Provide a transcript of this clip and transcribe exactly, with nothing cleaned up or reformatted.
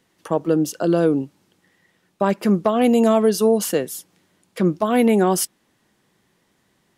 problems alone. By combining our resources, combining our